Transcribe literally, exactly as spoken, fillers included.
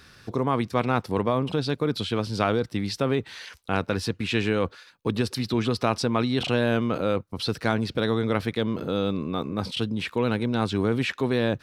soukromá výtvarná tvorba, což je vlastně závěr té výstavy. A tady se píše, že jo, od dětství toužil stát se malířem, po setkání s pedagogem grafikem na, na střední škole, na gymnáziu ve Vyškově,